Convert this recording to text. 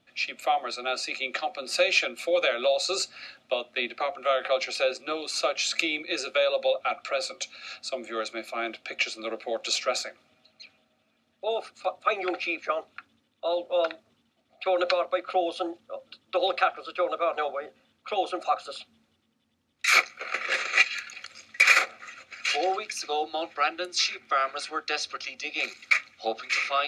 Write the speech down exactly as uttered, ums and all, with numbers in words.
Sheep farmers are now seeking compensation for their losses, but the Department of Agriculture says no such scheme is available at present. Some viewers may find pictures in the report distressing. Oh, fine young sheep, John. All, all torn apart by crows, and uh, the whole cattle are torn apart now by crows and foxes. Four weeks ago, Mount Brandon's sheep farmers were desperately digging, hoping to find